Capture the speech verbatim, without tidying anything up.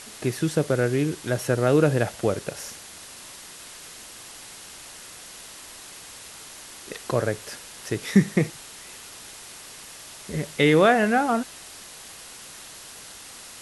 que se usa para abrir las cerraduras de las puertas. Correcto, sí. Y bueno, no,